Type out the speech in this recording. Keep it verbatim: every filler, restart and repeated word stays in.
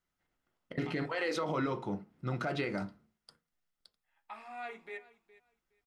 El que muere es ojo loco, nunca llega. Ay,